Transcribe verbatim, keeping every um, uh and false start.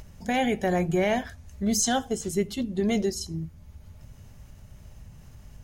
Son père est à la guerre, Lucien fait ses études de médecine.